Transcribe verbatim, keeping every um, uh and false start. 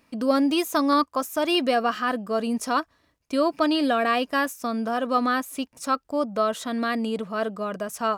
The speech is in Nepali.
प्रतिद्वन्द्वीसँग कसरी व्यवहार गरिन्छ त्यो पनि लडाइँका सन्दर्भमा शिक्षकको दर्शनमा निर्भर गर्दछ।